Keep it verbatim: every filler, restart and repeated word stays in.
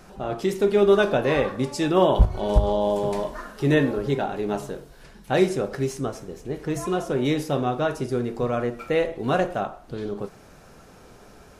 キリスト教の中でみっつの記念の日があります。第一はクリスマスですね。クリスマスはイエス様が地上に来られて生まれたというのこと。